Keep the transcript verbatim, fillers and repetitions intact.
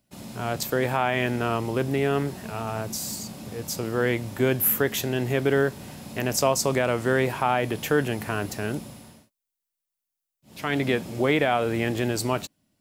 Uh, it's very high in uh, molybdenum. Uh, it's, it's a very good friction inhibitor, and it's also got a very high detergent content. Trying to get weight out of the engine as much